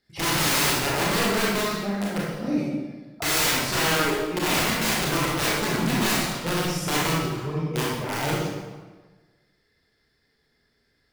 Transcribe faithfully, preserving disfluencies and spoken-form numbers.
twenty-seven to twenty-eight guys.